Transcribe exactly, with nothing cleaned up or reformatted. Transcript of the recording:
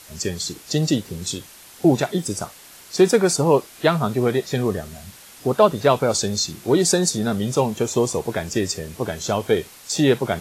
一件事，经济停滞，物价一直涨，所以这个时候央行就会陷入两难，我到底要不要升息？我一升息呢，民众就缩手，不敢借钱，不敢消费，企业不敢